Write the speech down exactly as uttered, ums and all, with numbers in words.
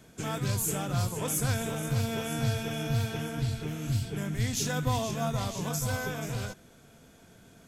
مده سرم حسین نمیشه باورم حسین